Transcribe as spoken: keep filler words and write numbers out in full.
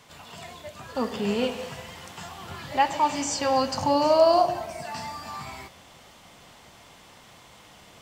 Ok. La transition au trot.